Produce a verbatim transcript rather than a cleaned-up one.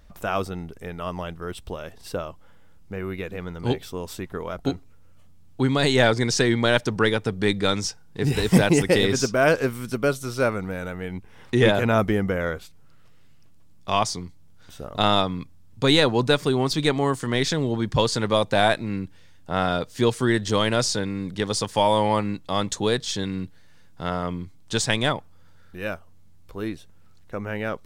thousand in online verse play. So maybe we get him in the mix, oh. a little secret weapon. Oh. We might, yeah. I was gonna say we might have to break out the big guns if if that's the case. if, it's a ba- if it's a best of seven, man, I mean, yeah. we cannot be embarrassed. Awesome. So, um, but yeah, we'll definitely once we get more information, we'll be posting about that, and uh, feel free to join us and give us a follow on on Twitch and um, just hang out. Yeah, please come hang out.